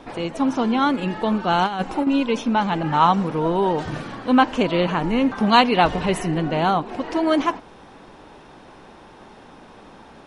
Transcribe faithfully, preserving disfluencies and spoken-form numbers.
이제 청소년 인권과 통일을 희망하는 마음으로 음악회를 하는 동아리라고 할 수 있는데요. 보통은 학